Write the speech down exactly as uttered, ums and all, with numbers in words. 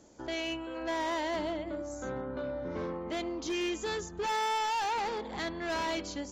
less than Jesus' blood and righteousness.